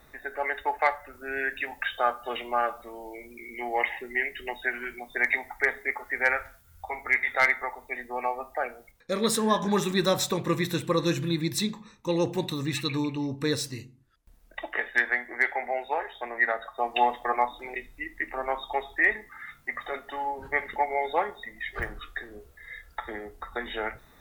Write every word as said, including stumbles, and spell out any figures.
essencialmente com o facto de aquilo que está plasmado no orçamento não ser, não ser aquilo que o P S D considera como prioritário para o Conselho de Nova de Paiva. Em relação a algumas novidades que estão previstas para dois mil e vinte e cinco, qual é o ponto de vista do, do P S D? O P S D vem ver com bons olhos, são novidades que são boas para o nosso município e para o nosso Conselho e, portanto, vemos com bons olhos e esperemos que, que, que seja